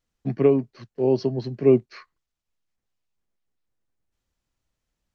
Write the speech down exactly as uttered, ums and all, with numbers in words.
Un producto, todos somos un producto.